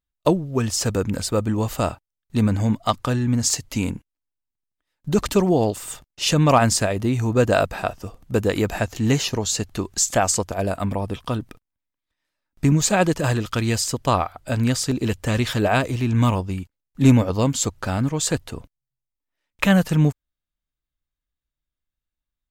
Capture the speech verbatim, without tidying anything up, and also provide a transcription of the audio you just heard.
أول سبب من أسباب الوفاة لمن هم أقل من الستين. دكتور وولف شمر عن ساعديه وبدأ أبحاثه، بدأ يبحث ليش روسيتو استعصت على أمراض القلب. بمساعدة أهل القرية استطاع أن يصل إلى التاريخ العائلي المرضي لمعظم سكان روسيتو. كانت المف...